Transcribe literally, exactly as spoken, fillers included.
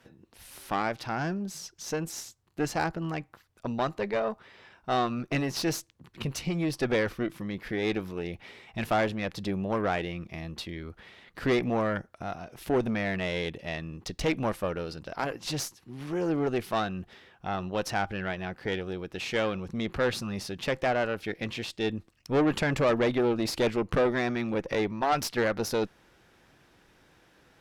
five times since this happened like a month ago. Um, and it's just continues to bear fruit for me creatively and fires me up to do more writing and to create more uh, for the Marinade and to take more photos. And to, uh, it's just really, really fun um, what's happening right now creatively with the show and with me personally. So check that out if you're interested. We'll return to our regularly scheduled programming with a monster episode.